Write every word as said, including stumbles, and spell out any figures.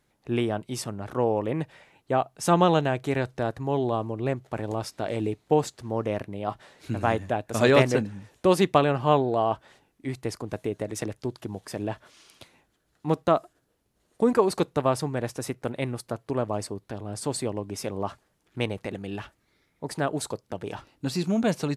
liian ison roolin. Ja samalla nämä kirjoittajat mollaa mun lempparilasta eli postmodernia ja väittää, että se on tehnyt tosi paljon hallaa yhteiskuntatieteelliselle tutkimukselle. Mutta kuinka uskottavaa sun mielestä sitten on ennustaa tulevaisuutta jollain sosiologisilla menetelmillä? Onko nämä uskottavia? No siis mun mielestä se oli